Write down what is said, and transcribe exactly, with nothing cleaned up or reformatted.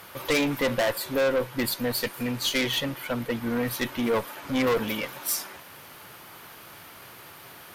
He obtained a Bachelor of Business Administration from the University of New Orleans.